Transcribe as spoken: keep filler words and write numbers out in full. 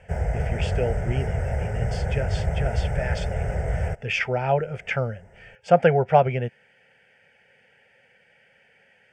if you're still breathing. I mean, it's just, just fascinating. The Shroud of Turin, something we're probably going to